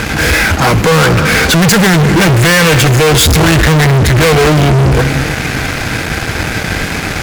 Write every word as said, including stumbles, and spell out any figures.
uh, burned. So we took advantage of those three coming together.